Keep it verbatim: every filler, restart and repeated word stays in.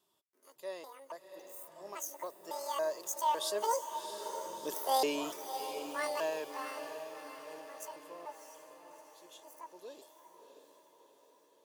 Okay, back with almost got the uh, expressive with the um, Double D.